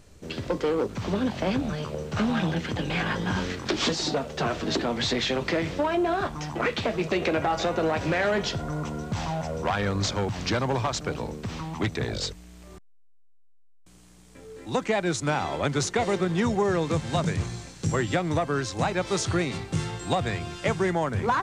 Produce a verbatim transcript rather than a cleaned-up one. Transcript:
Well, David, I want a family. I want to live with the man I love. This is not the time for this conversation, okay? Why not? I can't be thinking about something like marriage. Ryan's Hope General Hospital, weekdays. Look at us now and discover the new world of Loving, where young lovers light up the screen. Loving every morning.